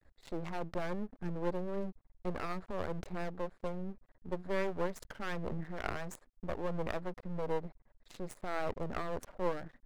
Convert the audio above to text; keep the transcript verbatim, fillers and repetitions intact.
She had done, unwittingly, an awful and terrible thing, the very worst crime in her eyes that woman ever committed. She saw it in all its horror.